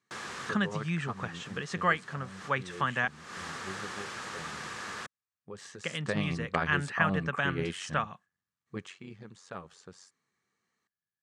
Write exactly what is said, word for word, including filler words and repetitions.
kind of the usual question, but it's a great kind of way to find out, was get into music, and how did the band creation, start? Which he himself sustained.